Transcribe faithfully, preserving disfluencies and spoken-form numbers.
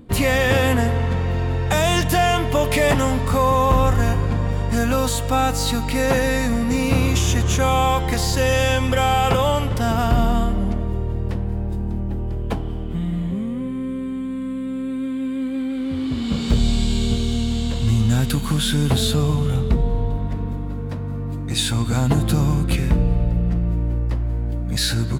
Tiene, è il tempo che non corre, è lo spazio che unisce ciò che sembra lontano. Nina to kusuru sora, isoga nu toki, 結ぶ